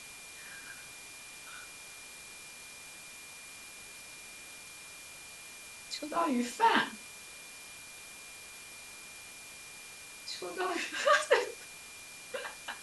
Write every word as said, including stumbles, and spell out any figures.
秋刀鱼饭，秋刀鱼饭。